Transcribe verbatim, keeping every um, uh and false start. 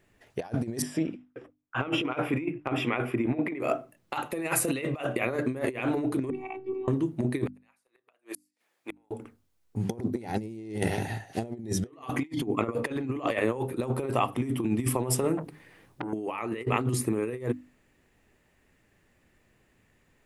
يعدي ميسي. همشي معاك في دي همشي معاك في دي ممكن يبقى تاني احسن لعيب بعد، يعني أنا يا عم ممكن نقول رونالدو، ممكن يبقى تاني احسن لعيب بعد ميسي نيمار. برضه يعني انا بالنسبه لولا عقليته، انا بتكلم لولا يعني هو لو كانت عقليته نظيفه مثلا، وعن لعيب عنده استمراريه